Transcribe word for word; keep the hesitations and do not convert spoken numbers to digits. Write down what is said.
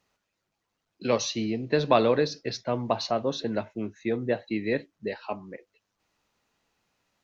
Los siguientes valores están basados en la función de acidez de Hammett.